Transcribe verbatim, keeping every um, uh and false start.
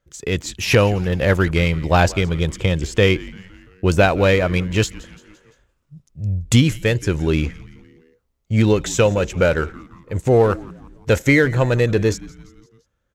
It's, it's shown in every game. The last game against Kansas State was that way. I mean, just defensively, you look so much better. And for the fear coming into this